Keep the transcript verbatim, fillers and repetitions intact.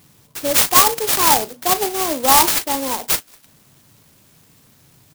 His side to side, Governor Ross Bennett.